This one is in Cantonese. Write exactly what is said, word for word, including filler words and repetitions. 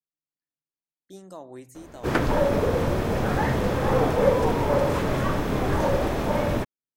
邊個會知道